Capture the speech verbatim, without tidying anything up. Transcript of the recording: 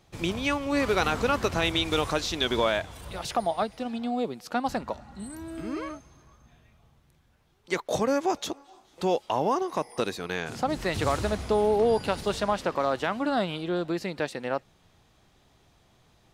ミニオンウェーブがなくなったタイミングのカジシンの呼び声。いやしかも相手のミニオンウェーブに使えませんか。うんいやこれはちょっと合わなかったですよね。サミッツ選手がアルティメットをキャストしてましたからジャングル内にいる ブイスリー に対して狙って